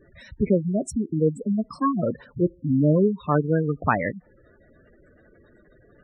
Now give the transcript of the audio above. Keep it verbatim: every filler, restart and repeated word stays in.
because NetSuite lives in the cloud with no hardware required.